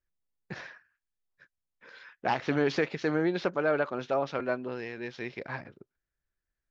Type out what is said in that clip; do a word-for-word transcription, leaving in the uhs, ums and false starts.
Ah, se me, se- es que se me vino esa palabra cuando estábamos hablando de, de eso y dije, ah,